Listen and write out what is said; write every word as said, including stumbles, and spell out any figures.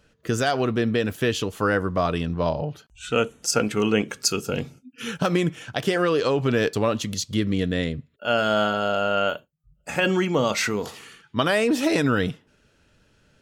because that would have been beneficial for everybody involved. Should I send you a link to the thing? I mean, I can't really open it, so why don't you just give me a name? Uh, Henry Marshall. My name's Henry.